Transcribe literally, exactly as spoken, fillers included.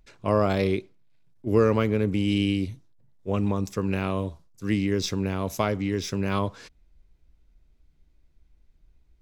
all right, where am I going to be one month from now, three years from now, five years from now?